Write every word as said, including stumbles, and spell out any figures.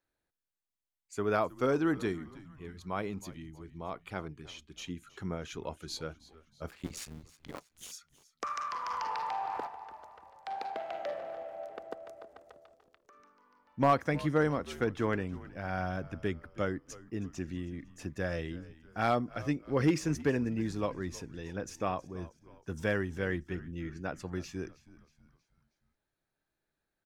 So without further ado, here is my interview with Mark Cavendish, the Chief Commercial Officer of Heeson Yachts. Mark, thank you very much for joining uh, the Big Boat interview today. Um, I think, well, Heeson's been in the news a lot recently, and let's start with the very, very big news, and that's obviously that